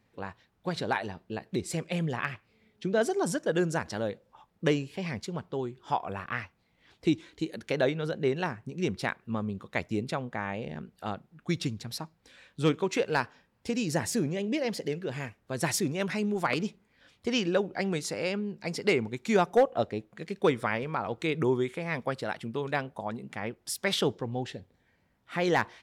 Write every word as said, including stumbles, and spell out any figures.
là quay trở lại là, là để xem em là ai. Chúng ta rất là rất là đơn giản trả lời, đây khách hàng trước mặt tôi, họ là ai. Thì, thì cái đấy nó dẫn đến là những cái điểm chạm mà mình có cải tiến trong cái uh, quy trình chăm sóc. Rồi câu chuyện là thế thì giả sử như anh biết em sẽ đến cửa hàng, và giả sử như em hay mua váy đi, thế thì lâu anh mới sẽ anh sẽ để một cái quy rờ code ở cái cái, cái quầy váy mà ok, đối với khách hàng quay trở lại chúng tôi đang có những cái special promotion. Hay là